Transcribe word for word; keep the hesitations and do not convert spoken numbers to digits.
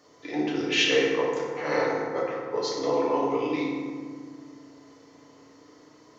into the shape of the pan, but was no longer leap.